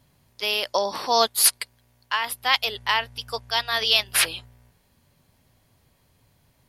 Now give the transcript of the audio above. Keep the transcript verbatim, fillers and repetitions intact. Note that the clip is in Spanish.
de Ojotsk hasta el Ártico canadiense.